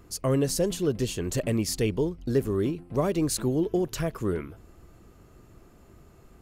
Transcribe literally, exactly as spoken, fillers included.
are an essential addition to any stable, livery, riding school or tack room.